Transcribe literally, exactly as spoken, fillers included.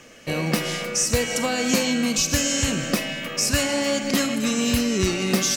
Свет твоей мечты, свет любви.